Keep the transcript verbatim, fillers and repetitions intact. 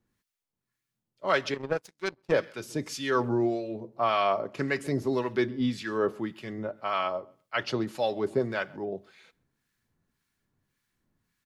All right, Jamie, that's a good tip. The six-year rule uh, can make things a little bit easier if we can uh, actually fall within that rule.